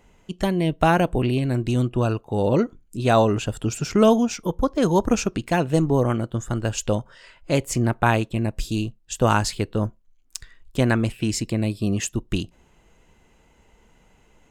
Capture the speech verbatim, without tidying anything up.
ήταν πάρα πολύ εναντίον του αλκοόλ για όλους αυτούς τους λόγους, οπότε εγώ προσωπικά δεν μπορώ να τον φανταστώ έτσι να πάει και να πιει στο άσχετο και να μεθύσει και να γίνει στουπί.